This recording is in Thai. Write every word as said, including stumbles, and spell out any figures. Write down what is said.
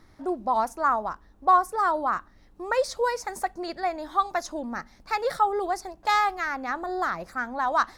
ดูบอสเราอะบอสเราอะไม่ช่วยฉันสักนิดเลยในห้องประชุมอะแทนที่เขารู้ว่าฉันแก้งานเนี้ยมันหลายครั้งแล้วอะ